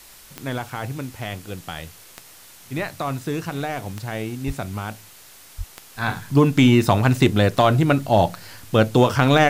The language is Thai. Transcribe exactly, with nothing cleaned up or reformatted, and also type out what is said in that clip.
ในราคาที่มันแพงเกินไปทีเนี้ยตอนซื้อคันแรกผมใช้นิสสันมาร์ทรุ่นปีสองพันสิบเลยตอนที่มันออกเปิดตัวครั้งแรก